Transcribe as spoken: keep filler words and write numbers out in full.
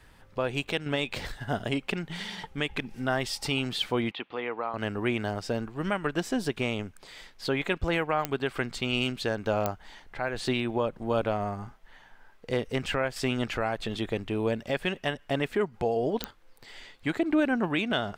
but he can make he can make nice teams for you to play around in arenas. And remember, this is a game, so you can play around with different teams and uh, try to see what what uh, interesting interactions you can do. And if it, and and if you're bold, you can do it in arena